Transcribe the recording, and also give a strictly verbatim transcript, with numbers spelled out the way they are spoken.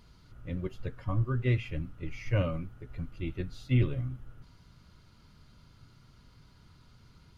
in which the congregation is shown the completed ceiling.